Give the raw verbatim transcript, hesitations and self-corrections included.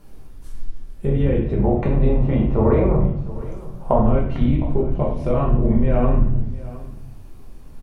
Reuteboken din tvilvåring, han har tid på å passe om igjen.